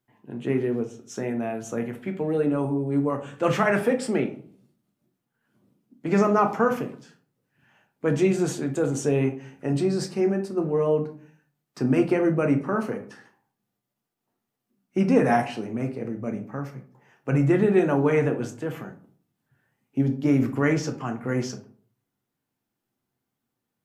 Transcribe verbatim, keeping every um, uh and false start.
And J J was saying that. It's like, if people really know who we were, they'll try to fix me. Because I'm not perfect. But Jesus, it doesn't say, and Jesus came into the world to make everybody perfect. He did actually make everybody perfect. But he did it in a way that was different. He gave grace upon grace.